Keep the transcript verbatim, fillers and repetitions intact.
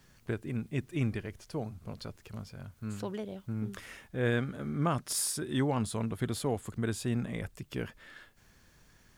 Det blir ett, in, ett indirekt tvång på något sätt kan man säga. Mm. Så blir det, ja. Mm. Mm. Eh, Mats Johansson, då, filosof och medicinetiker.